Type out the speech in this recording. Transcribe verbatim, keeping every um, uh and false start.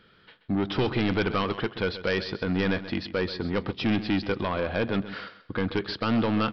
We were talking a bit about the crypto space and the N F T space and the opportunities that lie ahead, and we're going to expand on that